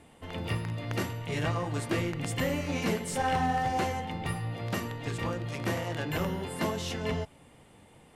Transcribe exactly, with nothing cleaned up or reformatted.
It always made me stay inside. There's one thing that I know for sure.